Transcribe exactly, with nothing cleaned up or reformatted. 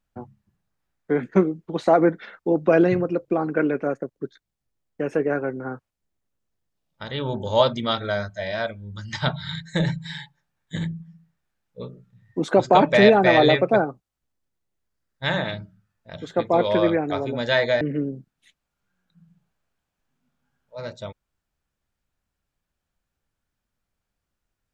हाँ, फिर वो साबिर वो पहले ही मतलब प्लान कर लेता है सब कुछ, कैसे क्या करना है। अरे वो बहुत दिमाग लगाता है यार वो बंदा। वो- उसका उसका पार्ट थ्री पह, आने वाला है, पहले पता प, है? है यार, उसका फिर तो पार्ट थ्री भी और आने काफी वाला मजा आएगा। है। हम्म। बहुत अच्छा।